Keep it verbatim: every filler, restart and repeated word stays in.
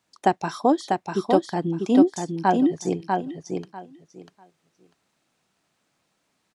Tapajós, Tapajós i Tocantins, al Brasil. Al Brasil.